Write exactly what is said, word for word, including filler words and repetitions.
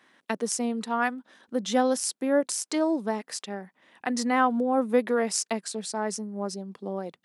At the same time, the jealous spirit still vexed her, and now more vigorous exercising was employed.